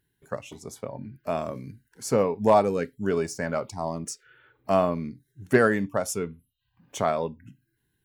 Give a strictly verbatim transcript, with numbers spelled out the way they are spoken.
crushes this film. Um, so a lot of like really standout talents. Um, very impressive child